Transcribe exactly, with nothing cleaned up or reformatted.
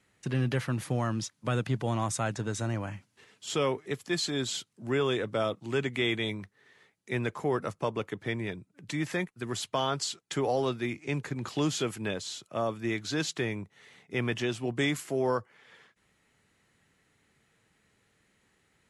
in different forms by the people on all sides of this anyway. So if this is really about litigating in the court of public opinion, do you think the response to all of the inconclusiveness of the existing images will be for